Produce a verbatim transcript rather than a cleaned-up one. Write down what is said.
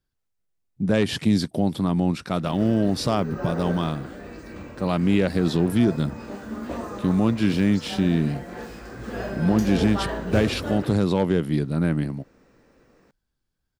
dez, quinze conto na mão de cada um, sabe? Para dar uma... aquela meia resolvida. Que um monte de gente... Um monte de gente, dez conto resolve a vida, né, meu irmão?